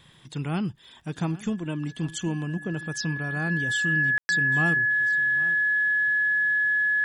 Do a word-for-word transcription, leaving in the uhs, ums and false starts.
Itondrana ka mikiombona amin'ny tombontsoa manokana fa tsy miraharaha ny asony ny besiny maro.